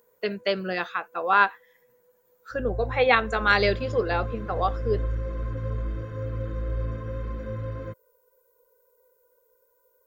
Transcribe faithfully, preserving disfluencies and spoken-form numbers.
เต็มๆเลยอะค่ะแต่ว่าคือหนูก็พยายามจะมาเร็วที่สุดแล้วเพียงแต่ว่าคือ